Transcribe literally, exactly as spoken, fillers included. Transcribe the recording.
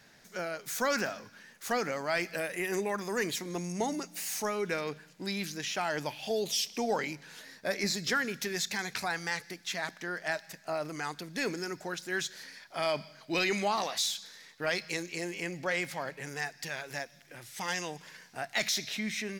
uh, Frodo, Frodo, right, uh, in Lord of the Rings, from the moment Frodo leaves the Shire, the whole story uh, is a journey to this kind of climactic chapter at uh, the Mount of Doom. And then, of course, there's uh, William Wallace, right, in, in, in Braveheart, and that, uh, that uh, final uh, execution